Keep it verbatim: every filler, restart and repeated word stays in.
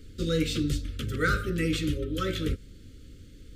Installations throughout the nation will likely